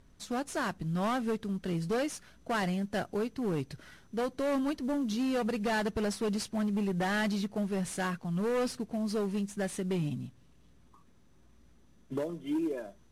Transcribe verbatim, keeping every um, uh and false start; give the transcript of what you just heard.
WhatsApp nove oito um três dois quatro zero oito oito. Doutor, muito bom dia, obrigada pela sua disponibilidade de conversar conosco, com os ouvintes da C B N. Bom dia.